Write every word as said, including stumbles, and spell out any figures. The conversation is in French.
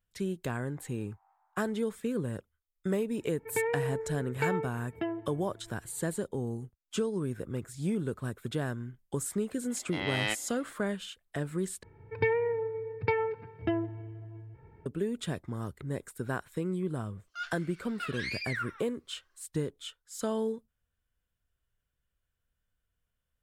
guarantee. And you'll feel it. Maybe it's a head-turning handbag, a watch that says it all, jewelry that makes you look like the gem, or sneakers and streetwear so fresh every step. The blue check mark next to that thing you love, and be confident that every inch, stitch, sole,